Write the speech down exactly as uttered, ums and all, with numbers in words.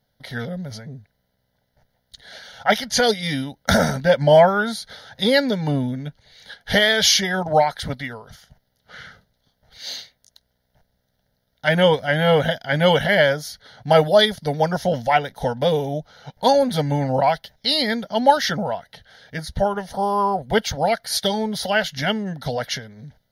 here that I'm missing. I can tell you that Mars and the moon has shared rocks with the Earth. I know, I know, I know it has. My wife, the wonderful Violet Corbeau, owns a moon rock and a Martian rock. It's part of her witch rock stone slash gem collection.